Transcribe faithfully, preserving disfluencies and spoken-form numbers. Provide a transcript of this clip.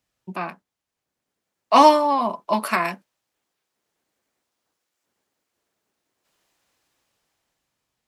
明白。哦，OK。